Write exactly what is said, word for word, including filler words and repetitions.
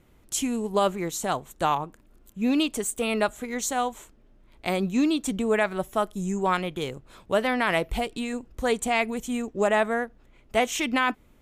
to love yourself, dog. You need to stand up for yourself, and you need to do whatever the fuck you want to do. Whether or not I pet you, play tag with you, whatever, that should not